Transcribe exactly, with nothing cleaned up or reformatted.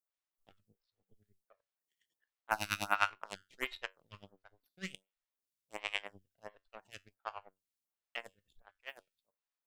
Uh, I'm recently on the screen, and uh, it's going to have me call address dot java.